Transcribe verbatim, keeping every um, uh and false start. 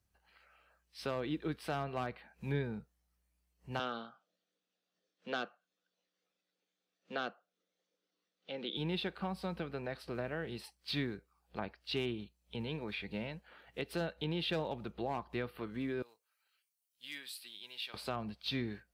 So it would sound like nu, na, nat, nat. And the initial consonant of the next letter is ju, like J in English again. It's an initial of the block, therefore we will use the initial sound ju